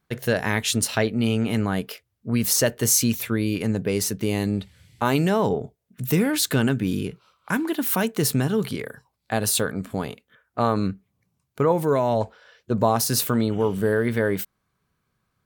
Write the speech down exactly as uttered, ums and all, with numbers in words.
like the action's heightening and like we've set the C three in the base at the end, I know there's gonna be I'm gonna fight this Metal Gear at a certain point. Um, but overall, the bosses for me were very, very